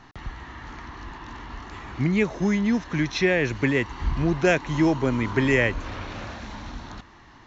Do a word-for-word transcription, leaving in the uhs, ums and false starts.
Мне хуйню включаешь, блядь, мудак ебаный, блядь.